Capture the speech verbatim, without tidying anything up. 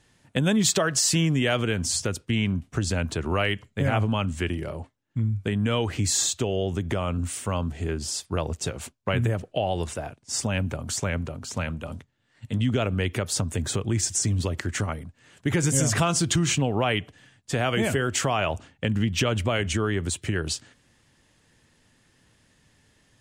And then you start seeing the evidence that's being presented, right? They yeah. have him on video. Mm. They know he stole the gun from his relative, right? Mm. They have all of that. Slam dunk, slam dunk, slam dunk. And you got to make up something so at least it seems like you're trying. Because it's yeah. his constitutional right to have a yeah. fair trial and to be judged by a jury of his peers.